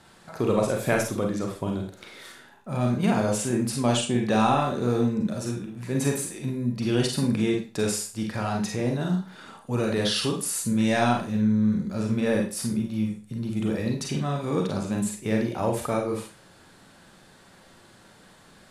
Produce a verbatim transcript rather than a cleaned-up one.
Oder was erfährst du bei dieser Freundin? Ähm, ja, dass zum Beispiel da, ähm, also wenn es jetzt in die Richtung geht, dass die Quarantäne oder der Schutz mehr im, also mehr zum individuellen Thema wird, also wenn es eher die Aufgabe